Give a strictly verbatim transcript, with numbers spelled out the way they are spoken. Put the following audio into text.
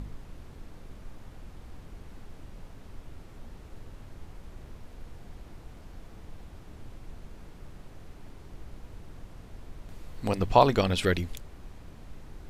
When the polygon is ready,